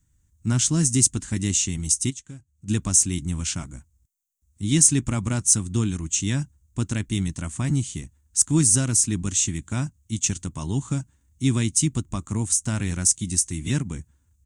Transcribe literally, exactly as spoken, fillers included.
Нашла здесь подходящее местечко для последнего шага. Если пробраться вдоль ручья, по тропе Митрофанихи, сквозь заросли борщевика и чертополоха и войти под покров старой раскидистой вербы,